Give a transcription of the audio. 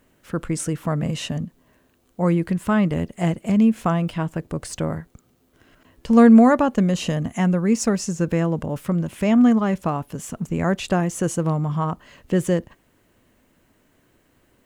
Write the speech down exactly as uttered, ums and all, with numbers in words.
for Priestly Formation, or you can find it at any fine Catholic bookstore. To learn more about the mission and the resources available from the Family Life Office of the Archdiocese of Omaha, visit